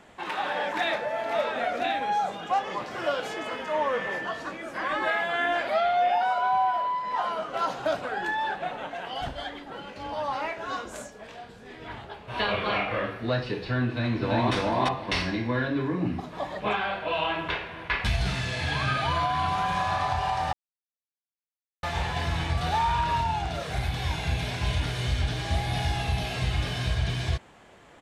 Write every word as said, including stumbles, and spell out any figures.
But look at her, she's adorable. Let you turn things off, off from anywhere in the room. Clap on.